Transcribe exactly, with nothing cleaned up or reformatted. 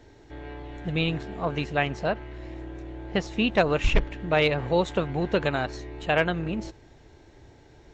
The meanings of these lines are: his feet are worshipped by a host of Bhutaganas. Charanam means